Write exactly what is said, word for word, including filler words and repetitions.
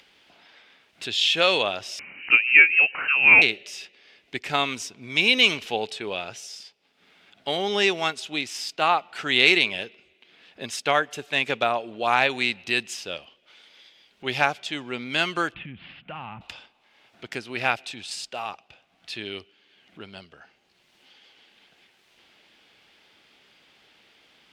to show us it becomes meaningful to us only once we stop creating it and start to think about why we did so. We have to remember to stop because we have to stop to remember.